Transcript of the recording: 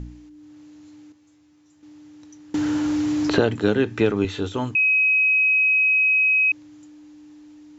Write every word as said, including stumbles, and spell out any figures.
Царь горы первый сезон.